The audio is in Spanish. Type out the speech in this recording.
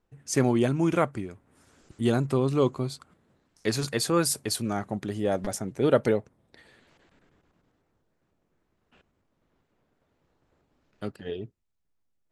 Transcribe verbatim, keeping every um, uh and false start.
se movían muy rápido y eran todos locos. Eso es, eso es, es una complejidad bastante dura, pero... Ok.